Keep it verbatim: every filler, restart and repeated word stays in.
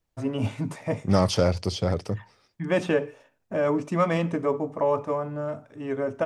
quasi niente. No, certo, certo. Invece, eh, ultimamente, dopo Proton, in realtà